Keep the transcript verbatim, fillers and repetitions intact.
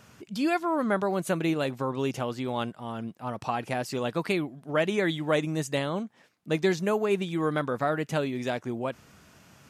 Do you ever remember when somebody like verbally tells you on, on, on a podcast, you're like, okay, ready? Are you writing this down? Like, there's no way that you remember. If I were to tell you exactly what